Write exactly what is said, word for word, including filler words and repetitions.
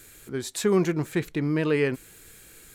There's two hundred fifty million